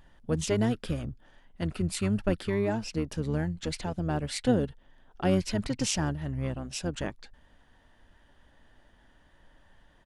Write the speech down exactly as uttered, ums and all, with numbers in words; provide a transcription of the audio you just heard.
Wednesday night came, and consumed by curiosity to learn just how the matter stood, I attempted to sound Henriette on the subject.